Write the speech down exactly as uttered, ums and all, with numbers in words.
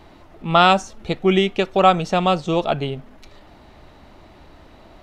মাছ, ভেকুলী, কেঁকোৰা, মিছা মাছ, জোক আদি।